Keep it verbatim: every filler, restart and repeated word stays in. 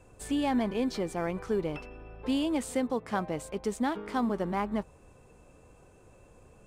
centimeters and inches are included. Being a simple compass, it does not come with a magnifying